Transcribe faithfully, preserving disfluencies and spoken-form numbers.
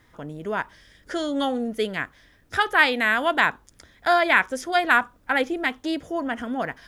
กว่านี้ด้วยคืองงจริงๆอ่ะเข้าใจนะว่าแบบเอออยากจะช่วยรับอะไรที่แม็กกี้พูดมาทั้งหมดอ่ะ